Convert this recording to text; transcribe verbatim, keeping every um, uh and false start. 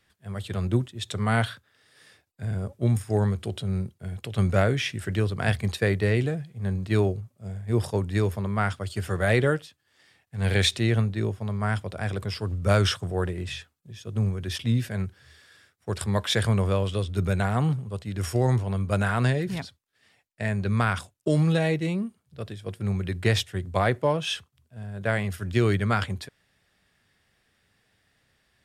En wat je dan doet, is de maag uh, omvormen tot een, uh, tot een buis. Je verdeelt hem eigenlijk in twee delen. In een deel, uh, heel groot deel van de maag wat je verwijdert. En een resterend deel van de maag wat eigenlijk een soort buis geworden is. Dus dat noemen we de sleeve. En voor het gemak zeggen we nog wel eens dat is de banaan. Omdat hij de vorm van een banaan heeft. Ja. En de maagomleiding, dat is wat we noemen de gastric bypass. Uh, daarin verdeel je de maag in twee.